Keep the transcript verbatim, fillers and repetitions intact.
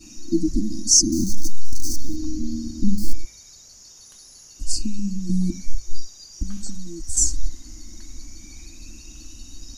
everything I see. It's